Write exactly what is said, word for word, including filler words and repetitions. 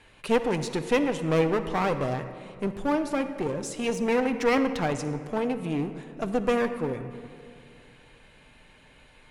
Kipling's defenders may reply that, in poems like this, he is merely dramatizing the point of view of the bear crew.